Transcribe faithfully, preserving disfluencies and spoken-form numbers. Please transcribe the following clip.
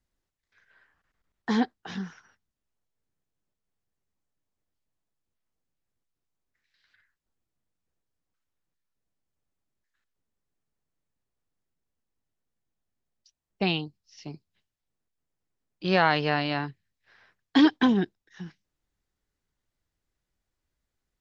Sim, sim. Yeah, yeah, yeah.